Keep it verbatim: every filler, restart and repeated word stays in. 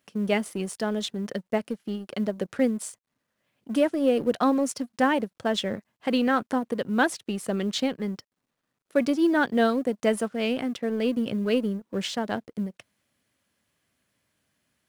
can guess the astonishment of Bécafigue and of the prince. Guerrier would almost have died of pleasure had he not thought that it must be some enchantment. For did he not know that Désirée and her lady-in-waiting were shut up in the